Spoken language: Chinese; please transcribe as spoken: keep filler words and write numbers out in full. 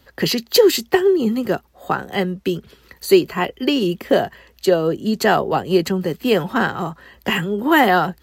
可是就是当年那个黄安病，所以他立刻就依照网页中的电话哦，赶快哦